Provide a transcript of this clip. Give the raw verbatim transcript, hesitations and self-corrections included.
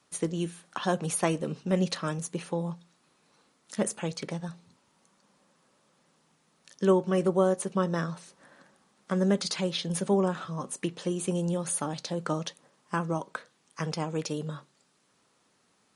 that you've heard me say them many times before. Let's pray together. Lord, may the words of my mouth and the meditations of all our hearts be pleasing in your sight, O God, our rock and our Redeemer.